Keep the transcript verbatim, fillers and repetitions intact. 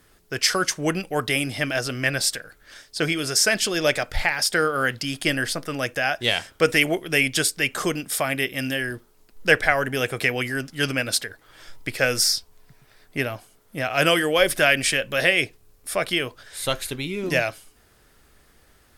the church wouldn't ordain him as a minister. So he was essentially like a pastor or a deacon or something like that. Yeah. But they they just they couldn't find it in their their power to be like, okay, well you're you're the minister, because, you know, yeah, I know your wife died and shit, but hey, fuck you. Sucks to be you. Yeah.